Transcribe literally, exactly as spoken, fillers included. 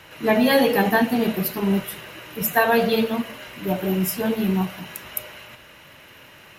La vida de cantante me costó mucho, estaba lleno de aprensión y enojo.